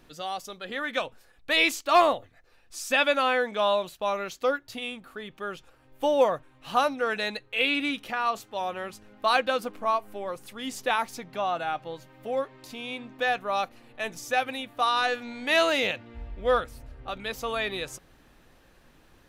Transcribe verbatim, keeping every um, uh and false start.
It was awesome, but here we go. Based on seven Iron Golem spawners, thirteen Creepers, four hundred eighty Cow spawners, five doves of Prop four, three stacks of God Apples, fourteen Bedrock, and seventy-five million worth of miscellaneous.